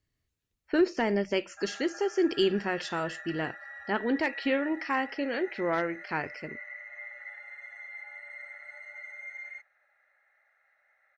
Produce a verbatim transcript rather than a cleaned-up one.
Fünf seiner sechs Geschwister sind ebenfalls Schauspieler, darunter Kieran Culkin und Rory Culkin.